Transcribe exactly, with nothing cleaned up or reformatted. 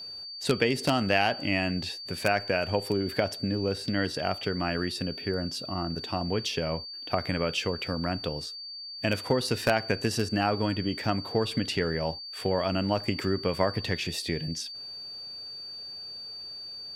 So based on that and the fact that hopefully we've got some new listeners after my recent appearance on the Tom Woods Show talking about short-term rentals, and of course the fact that this is now going to become course material for an unlucky group of architecture students,